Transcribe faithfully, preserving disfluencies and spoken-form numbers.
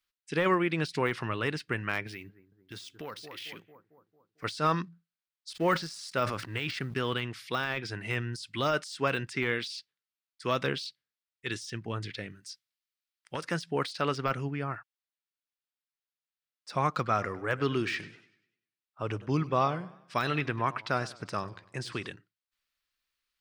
Today we're reading a story from our latest print magazine, the Sports issue. For some, sports is stuff of nation-building, flags and hymns, blood, sweat and tears. To others, it is simple entertainment. What can sports tell us about who we are? Talk about a revolution. How the Bullbar finally democratized petanque in Sweden.